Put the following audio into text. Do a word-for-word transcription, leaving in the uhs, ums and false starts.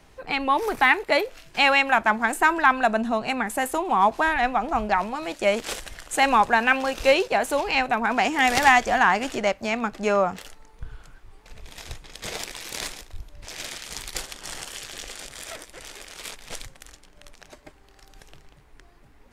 Em bốn mươi tám ki lô gam. Eo em là tầm khoảng sáu mươi lăm, là bình thường em mặc size số một á, em vẫn còn rộng á mấy chị. Size một là năm mươi ki lô gam trở xuống, eo tầm khoảng bảy mươi hai, bảy mươi ba trở lại. Cái chị đẹp nhà em mặc vừa.